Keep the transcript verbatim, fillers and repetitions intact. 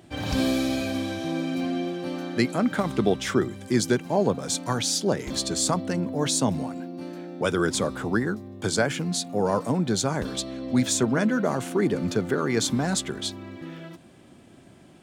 The uncomfortable truth is that all of us are slaves to something or someone. Whether it's our career, possessions, or our own desires, we've surrendered our freedom to various masters.